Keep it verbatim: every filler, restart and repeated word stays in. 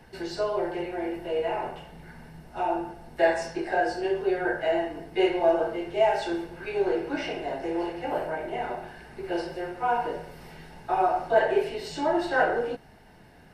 For solar getting ready to fade out. Um, that's because nuclear and big oil and big gas are really pushing that. They want to kill it right now because of their profit. Uh, but if you sort of start looking